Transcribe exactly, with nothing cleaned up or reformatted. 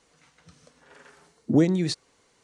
When you